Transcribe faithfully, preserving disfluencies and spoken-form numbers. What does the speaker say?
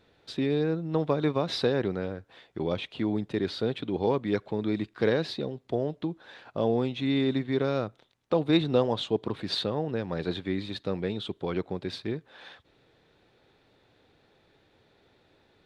você não vai levar a sério, né? Eu acho que o interessante do hobby é quando ele cresce a um ponto aonde ele vira, talvez não a sua profissão, né? Mas às vezes também isso pode acontecer.